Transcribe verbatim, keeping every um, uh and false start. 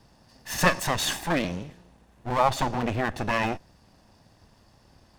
sets us free, we're also going to hear today